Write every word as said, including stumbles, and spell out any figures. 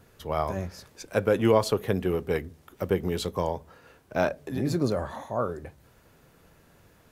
as well. Thanks. But you also can do a big, a big musical. Uh, Musicals are hard.